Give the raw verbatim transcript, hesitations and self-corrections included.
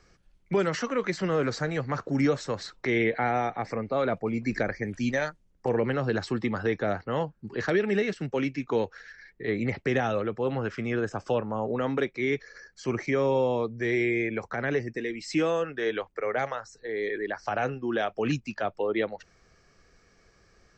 Bueno, yo creo que es uno de los años más curiosos que ha afrontado la política argentina, por lo menos de las últimas décadas, ¿no? Javier Milei es un político eh, inesperado, lo podemos definir de esa forma, un hombre que surgió de los canales de televisión, de los programas eh, de la farándula política, podríamos